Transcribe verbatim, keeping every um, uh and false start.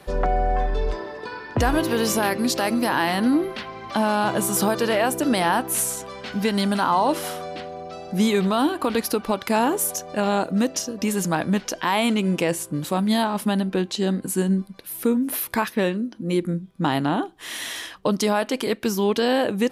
Damit würde ich sagen, steigen wir ein. Äh, es ist heute der erste März. Wir nehmen auf, wie immer, Kontextur-Podcast, äh, mit, dieses Mal mit einigen Gästen. Vor mir auf meinem Bildschirm sind fünf Kacheln neben meiner. Und die heutige Episode wird